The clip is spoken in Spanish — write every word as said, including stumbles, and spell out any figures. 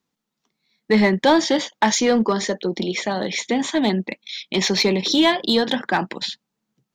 Desde entonces ha sido un concepto utilizado extensamente en sociología y otros campos.